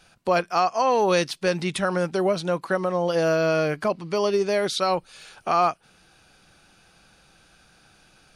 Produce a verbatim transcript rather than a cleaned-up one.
But, uh, oh, it's been determined that there was no criminal uh, culpability there. So, uh,